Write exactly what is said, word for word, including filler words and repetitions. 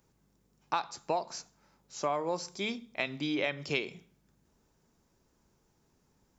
Artbox Swarovski and D M K